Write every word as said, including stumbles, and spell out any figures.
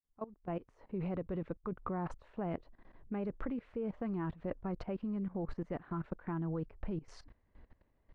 Old Bates, who had a bit of a good grassed flat, made a pretty fair thing out of it by taking in horses at half a crown a week apiece.